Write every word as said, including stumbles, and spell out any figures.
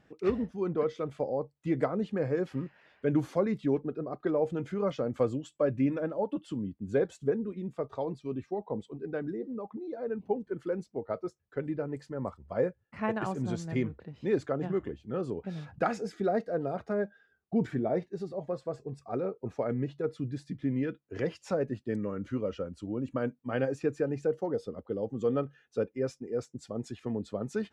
irgendwo in Deutschland vor Ort dir gar nicht mehr helfen, wenn du Vollidiot mit einem abgelaufenen Führerschein versuchst, bei denen ein Auto zu mieten. Selbst wenn du ihnen vertrauenswürdig vorkommst und in deinem Leben noch nie einen Punkt in Flensburg hattest, können die da nichts mehr machen, weil Keine es ist im System. Nee, ist gar nicht ja. möglich. Ne, so. Genau. Das ist vielleicht ein Nachteil. Gut, vielleicht ist es auch was, was uns alle und vor allem mich dazu diszipliniert, rechtzeitig den neuen Führerschein zu holen. Ich meine, meiner ist jetzt ja nicht seit vorgestern abgelaufen, sondern seit erster erster zweitausendfünfundzwanzig.